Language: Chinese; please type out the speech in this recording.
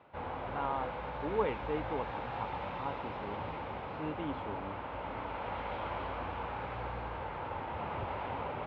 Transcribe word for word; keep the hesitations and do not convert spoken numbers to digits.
那虎尾这一座糖厂呢，它其实是隶属于